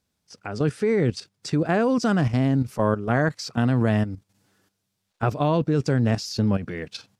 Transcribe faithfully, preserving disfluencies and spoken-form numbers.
As I feared, two owls and a hen, four larks and a wren, have all built their nests in my beard.